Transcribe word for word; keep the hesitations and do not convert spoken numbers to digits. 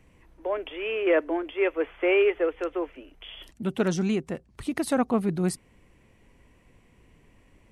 Bom dia, bom dia a vocês e aos seus ouvintes. Doutora Julita, por que, que a senhora convidou esse